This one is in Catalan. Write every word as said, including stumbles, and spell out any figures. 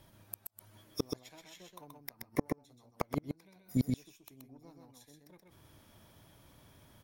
La xarxa compta amb ploms en el perímetre i és sostinguda en el centre per un piló.